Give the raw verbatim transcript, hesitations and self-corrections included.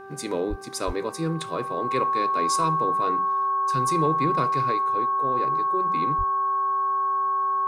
字母接受美國之音採訪記錄嘅第三部分，陳字母表達嘅係佢個人嘅觀點。